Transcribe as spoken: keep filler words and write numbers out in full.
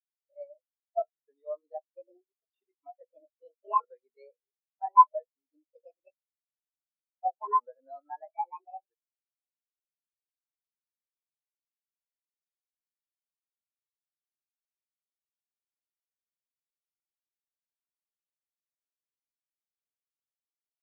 e, çok güzel yorumlayacak dediğim gibi çürük masa tenisiyle gibi konular böyle ilgimi çekebilir. O zaman bölümü onlarla değerlendirebiliriz.